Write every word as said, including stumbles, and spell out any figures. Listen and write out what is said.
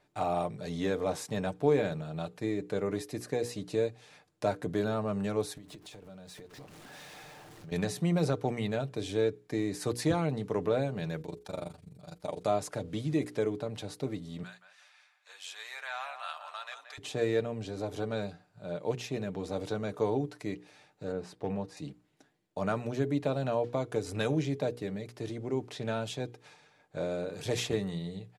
a je vlastně napojen na ty teroristické sítě, tak by nám mělo svítit červené světlo. My nesmíme zapomínat, že ty sociální problémy nebo ta, ta otázka bídy, kterou tam často vidíme, že je reálná. Ona neuteče jenom, že zavřeme oči nebo zavřeme kohoutky s pomocí. Ona může být ale naopak zneužita těmi, kteří budou přinášet řešení